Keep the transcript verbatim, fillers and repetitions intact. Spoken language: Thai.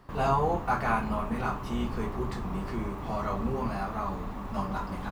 แล้วอาการนอนไม่หลับที่เคยพูดถึงนี่คือพอเราง่วงแล้วเรานอนหลับไหมครับ